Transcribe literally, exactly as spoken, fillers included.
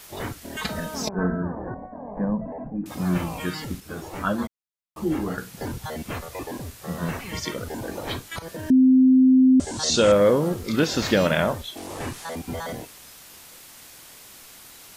Yes, sir. Don't hate me just because I'm cooler. Uh, you see what I mean there, so, this is going out.